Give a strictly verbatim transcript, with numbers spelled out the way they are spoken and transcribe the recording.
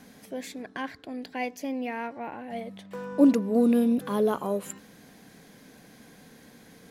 zwischen acht und dreizehn Jahre alt. Und wohnen alle auf